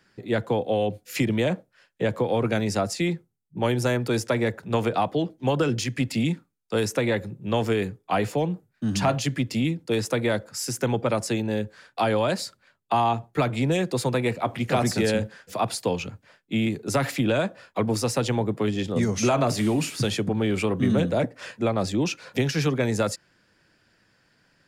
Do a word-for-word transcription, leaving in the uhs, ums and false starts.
jako o firmie, jako o organizacji. Moim zdaniem to jest tak jak nowy Apple. Model G P T to jest tak jak nowy iPhone. Mhm. ChatGPT to jest tak jak system operacyjny iOS, a pluginy to są tak jak aplikacje, aplikacje. w App Store. I za chwilę, albo w zasadzie mogę powiedzieć, no, dla nas już, w sensie, bo my już robimy, mm. tak? Dla nas już. Większość organizacji